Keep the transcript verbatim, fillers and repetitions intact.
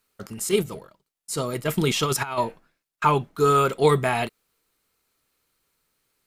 and save the world. So it definitely shows how how good or bad